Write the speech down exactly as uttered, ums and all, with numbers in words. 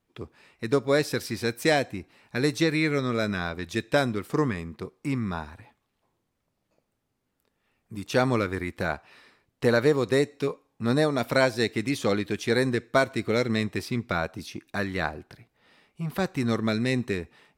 e dopo essersi saziati alleggerirono la nave, gettando il frumento in mare. Diciamo la verità, te l'avevo detto, non è una frase che di solito ci rende particolarmente simpatici agli altri. Infatti normalmente